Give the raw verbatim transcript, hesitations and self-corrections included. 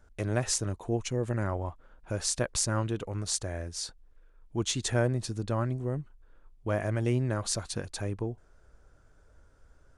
In less than a quarter of an hour, her step sounded on the stairs. Would she turn into the dining room, where Emmeline now sat at a table?